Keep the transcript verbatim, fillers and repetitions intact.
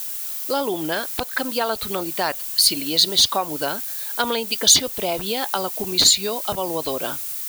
L'alumne pot canviar la tonalitat, si li és més còmode, amb la indicació prèvia a la comissió avaluadora.